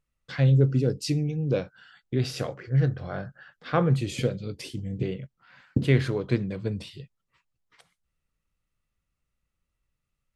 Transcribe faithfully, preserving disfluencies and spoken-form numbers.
看一个比较精英的一个小评审团，他们去选择提名电影。这个是我对你的问题。